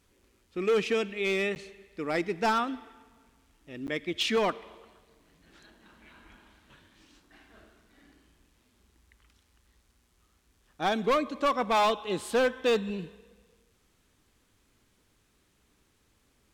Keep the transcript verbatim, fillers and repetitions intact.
Solution is to write it down and make it short. I'm going to talk about a certain